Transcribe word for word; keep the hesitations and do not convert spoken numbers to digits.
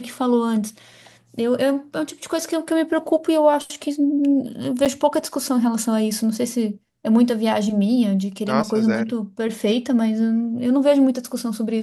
que falou antes. Eu, eu- é o tipo de coisa que eu, que eu me preocupo e eu acho que hum, eu vejo pouca discussão em relação a isso. Não sei se é muita viagem minha de querer uma Nossa, coisa zero. muito perfeita, mas eu, eu não vejo muita discussão sobre